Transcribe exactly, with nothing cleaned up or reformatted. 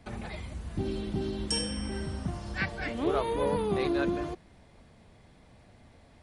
Por favor,